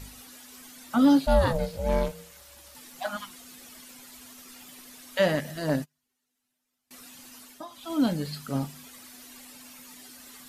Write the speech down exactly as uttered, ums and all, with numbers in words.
ああ、そうなんですね。あの、ええ、ええ。あ、そうなんですか。